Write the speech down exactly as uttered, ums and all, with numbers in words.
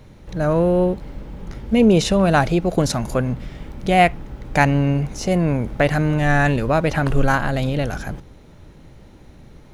แล้วไม่มีช่วงเวลาที่พวกคุณสองคนแยกกันเช่นไปทำงานหรือว่าไปทำธุระอะไรอย่างนี้เลยเหรอครับ